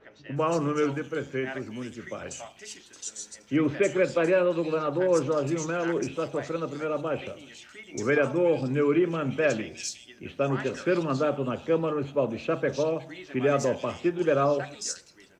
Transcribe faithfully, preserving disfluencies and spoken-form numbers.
o maior número de prefeitos municipais. E o secretariado do governador Jorginho Melo está sofrendo a primeira baixa. O vereador Neuri Mantelli está no terceiro mandato na Câmara Municipal de Chapecó, filiado ao Partido Liberal,